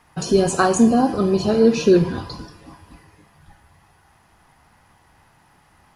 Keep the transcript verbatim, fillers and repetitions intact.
Matthias Eisenberg und Michael Schönhardt.